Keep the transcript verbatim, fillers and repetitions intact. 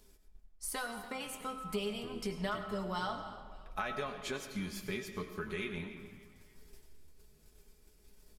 So Facebook dating did not go well? I don't just use Facebook for dating.